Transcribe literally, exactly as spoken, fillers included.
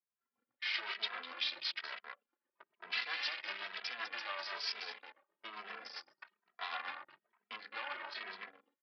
Short-term missions trip. Caretaker Lieutenant tells us that he is, uh, he's going to